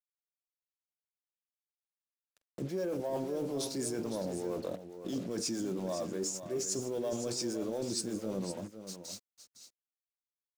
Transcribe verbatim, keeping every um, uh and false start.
Bir ara Van Bronckhorst'u izledim ama bu arada. İlk maçı izledim abi. beş sıfır olan maçı izledim. Onun dışında izlemedim ama.